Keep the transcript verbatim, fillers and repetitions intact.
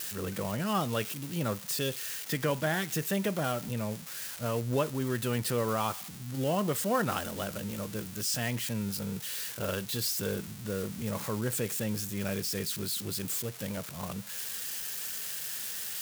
really going on. Like, you know, to to go back to think about, you know, uh, what we were doing to Iraq long before nine eleven, you know, the, the sanctions and uh, just the, the, you know, horrific things that the United States was, was inflicting upon